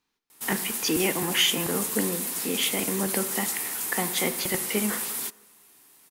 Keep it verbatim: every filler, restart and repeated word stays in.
amfitiye umushinga wo kunyigisha imodoka akanshakira permis